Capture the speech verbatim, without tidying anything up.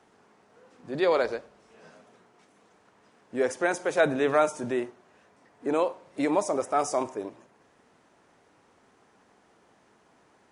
Did you hear what I said? You experience special deliverance today. You know, you must understand something.